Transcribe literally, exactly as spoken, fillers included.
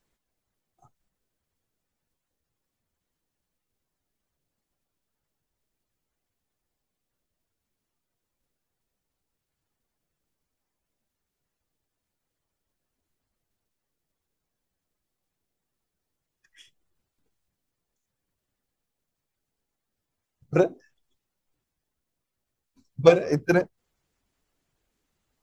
पर पर इतने